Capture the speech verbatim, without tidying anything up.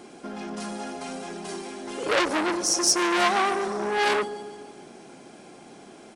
Your voice is loud.